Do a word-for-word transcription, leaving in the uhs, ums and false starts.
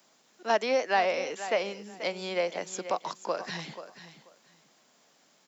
But do you like set in any that is like super awkward kind?